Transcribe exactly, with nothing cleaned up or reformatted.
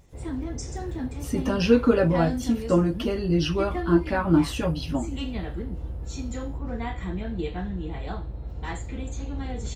C'est un jeu collaboratif dans lequel les joueurs incarnent un survivant.